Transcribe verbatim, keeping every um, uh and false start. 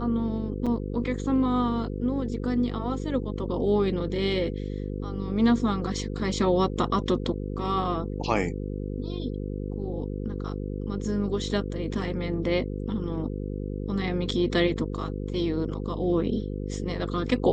あの、もうお客様の時間に合わせることが多いので、あの、皆さんがし会社終わった後とかはい。に、こう、なんか、まあ、ズーム越しだったり対面で、あの、お悩み聞いたりとかっていうのが多いですね。だから結構